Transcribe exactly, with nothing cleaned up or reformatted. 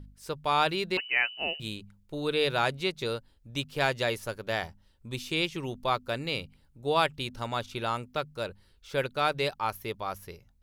सपारी दे गी पूरे राज्य च दिक्खेआ जाई सकदा ऐ, बशेश रूपा कन्नै गुवाहाटी थमां शिलांग तक्कर सड़का दे आस्सै-पास्सै।